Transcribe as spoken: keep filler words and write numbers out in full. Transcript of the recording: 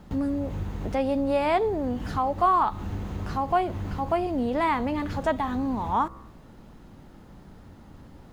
มึงใจเย็นๆเขาก็เขาก็เขาก็อย่างนี้แหละไม่งั้นเขาจะดังหรอ